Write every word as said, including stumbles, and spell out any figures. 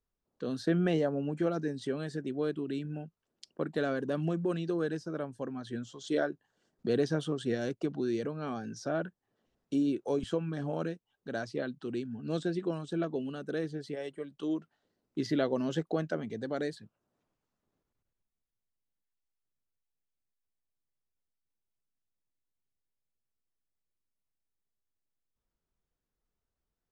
Entonces me llamó mucho la atención ese tipo de turismo, porque la verdad es muy bonito ver esa transformación social, ver esas sociedades que pudieron avanzar y hoy son mejores gracias al turismo. No sé si conoces la Comuna trece, si has hecho el tour, y si la conoces, cuéntame, ¿qué te parece?